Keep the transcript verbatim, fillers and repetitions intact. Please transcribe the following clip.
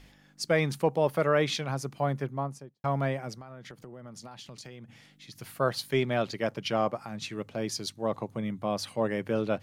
Spain's Football Federation has appointed Montse Tomé as manager of the women's national team. She's the first female to get the job, and she replaces World Cup winning boss Jorge Vilda.